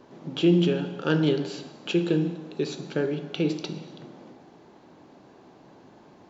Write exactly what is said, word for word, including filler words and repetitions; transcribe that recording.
Ginger onions chicken is very tasty.